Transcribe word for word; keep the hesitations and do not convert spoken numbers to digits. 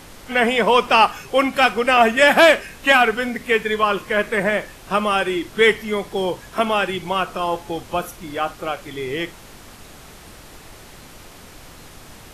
नहीं होता। उनका गुनाह यह है कि अरविंद केजरीवाल कहते हैं हमारी बेटियों को, हमारी माताओं को बस की यात्रा के लिए एक